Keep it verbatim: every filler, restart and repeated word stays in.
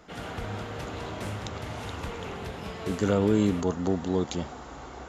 игровые бурбу блоки